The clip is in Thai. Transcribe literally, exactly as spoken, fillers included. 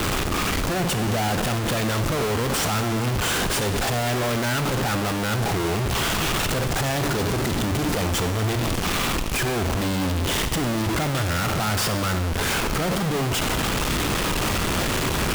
พระราชบิดาจำใจนำพระโอรสฝังใส่แพลอยน้ำไปตามลำน้ำโขงแต่แพเกิดไปติดอยู่ที่แก่งสมนิตโชคดีที่มีพระมหาปาสมันพระธุดงค์